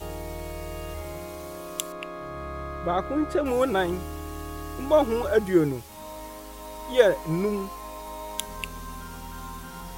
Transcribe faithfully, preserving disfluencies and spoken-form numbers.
baako nkyɛmu nan mbɔ ho aduonu yɛ num